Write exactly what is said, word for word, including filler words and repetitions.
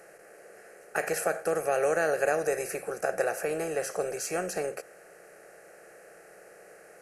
Aquest factor valora el grau de dificultat de la feina i les condicions en què